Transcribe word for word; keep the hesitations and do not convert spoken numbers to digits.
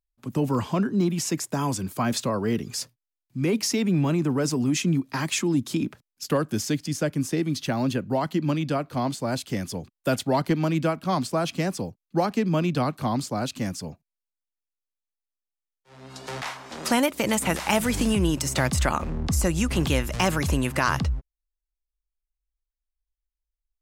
with over one hundred eighty-six thousand five-star ratings. Make saving money the resolution you actually keep. Start the sixty-second savings challenge at rocketmoney.com slash cancel. That's rocketmoney.com slash cancel. rocketmoney.com slash cancel. Planet Fitness has everything you need to start strong, so you can give everything you've got.